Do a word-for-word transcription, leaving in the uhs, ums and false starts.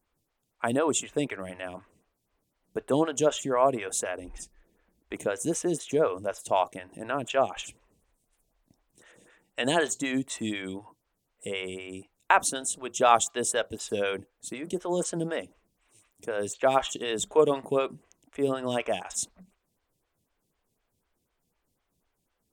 I know what you're thinking right now, but don't adjust your audio settings, because this is Joe that's talking and not Josh. And that is due to a absence with Josh this episode, so you get to listen to me, because Josh is quote-unquote feeling like ass.